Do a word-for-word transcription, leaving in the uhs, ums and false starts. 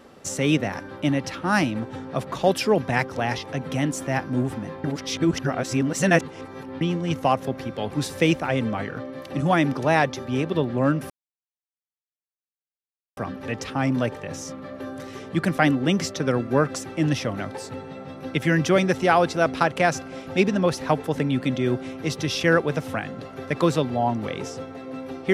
say that in a time of cultural backlash against that movement. Listen, extremely thoughtful people whose faith I admire and who I am glad to be able to learn from at a time like this. You can find links to their works in the show notes. If you're enjoying the Theology Lab podcast, maybe the most helpful thing you can do is to share it with a friend. That goes a long ways.